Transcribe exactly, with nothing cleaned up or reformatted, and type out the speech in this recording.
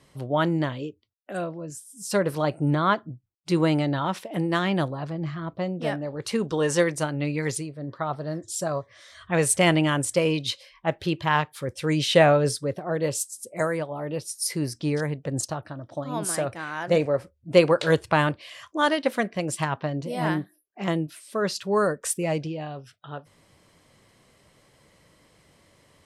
One night uh, was sort of like not doing enough, and nine eleven happened, yep. and there were two blizzards on New Year's Eve in Providence. So I was standing on stage at P PAC for three shows with artists, aerial artists whose gear had been stuck on a plane. Oh my so God. They were they were earthbound. A lot of different things happened. Yeah. And and First Works, the idea of, of